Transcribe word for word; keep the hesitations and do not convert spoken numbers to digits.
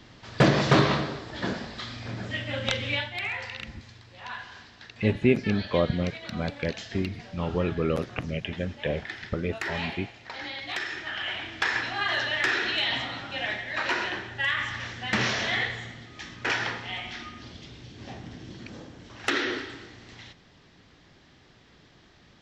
A scene in Cormac McCarthy's novel Blood Meridian takes place on the